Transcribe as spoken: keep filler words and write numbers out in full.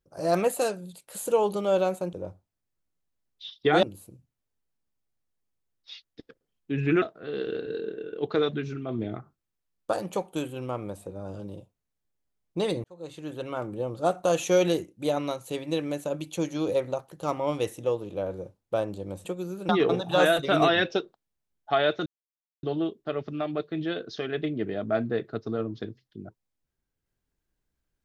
Yani mesela kısır olduğunu öğrensen mesela. Yani misin? üzülür eee, o kadar da üzülmem ya. Ben çok da üzülmem mesela hani. Ne bileyim çok aşırı üzülmem biliyor musun? Hatta şöyle bir yandan sevinirim. Mesela bir çocuğu evlatlık almama vesile olur ileride. Bence mesela. Çok üzülürüm. Bir İyi, yandan o da biraz hayata sevinirim. hayata hayata dolu tarafından bakınca söylediğin gibi ya ben de katılıyorum senin fikrine.